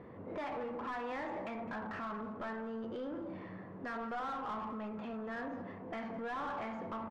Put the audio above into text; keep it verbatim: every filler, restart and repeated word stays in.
that requires an accompanying number of maintenance as well as